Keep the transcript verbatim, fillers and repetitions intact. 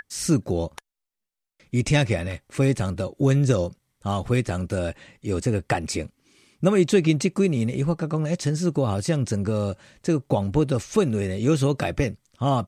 四国，一听起来呢非常的温柔啊，非常的有这个感情。那么最近这几年呢，一发觉讲，哎，陈四国好像整个这个广播的氛围呢有所改变啊，